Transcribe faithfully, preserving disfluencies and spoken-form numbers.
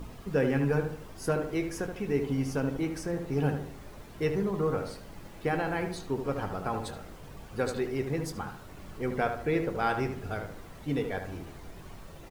The younger सन् एकसट्ठीदेखि सन् एक सय तेह्रले एथेनोडोरस क्यानानाइट्सको कथा बताउँछ, जसले एथेन्समा एउटा प्रेतबाधित घर किनेका थिए।